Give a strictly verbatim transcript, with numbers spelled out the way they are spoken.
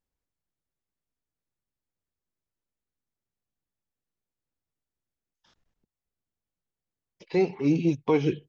Sim, e, e depois.